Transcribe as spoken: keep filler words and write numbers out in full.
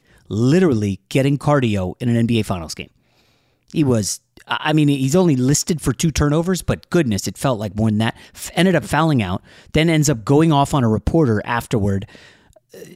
literally getting cardio in an N B A Finals game. He was, I mean, he's only listed for two turnovers, but goodness, it felt like more than that. Ended up fouling out, then ends up going off on a reporter afterward,